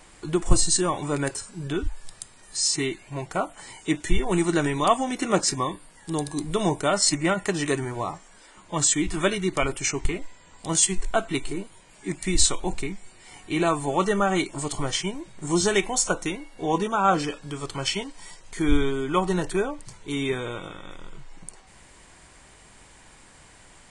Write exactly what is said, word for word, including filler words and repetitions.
de processeur, on va mettre deux, c'est mon cas. Et puis au niveau de la mémoire, vous mettez le maximum. Donc dans mon cas, c'est bien quatre giga de mémoire. Ensuite, valider par la touche OK. Ensuite, appliquer. Et puis sur OK. Et là, vous redémarrez votre machine. Vous allez constater au redémarrage de votre machine que l'ordinateur est... Euh,